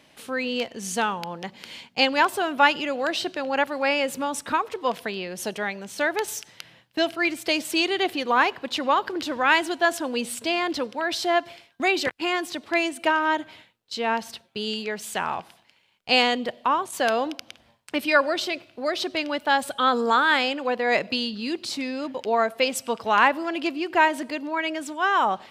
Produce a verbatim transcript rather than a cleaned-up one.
free zone. And we also invite you to worship in whatever way is most comfortable for you. So during the service, feel free to stay seated if you'd like, but you're welcome to rise with us when we stand to worship. Raise your hands to praise God. Just be yourself. And also, if you're worship, worshiping with us online, whether it be YouTube or Facebook Live, we want to give you guys a good morning as well.